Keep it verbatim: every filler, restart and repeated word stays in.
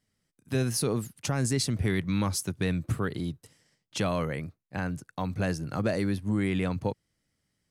the sort of transition period must have been pretty jarring and unpleasant. I bet he was really unpopular.